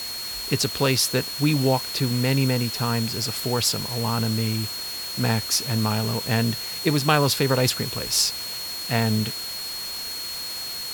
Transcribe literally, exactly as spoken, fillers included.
It's a place that we walked to many, many times as a foursome, Alana, me, Max, and Milo. And it was Milo's favorite ice cream place. And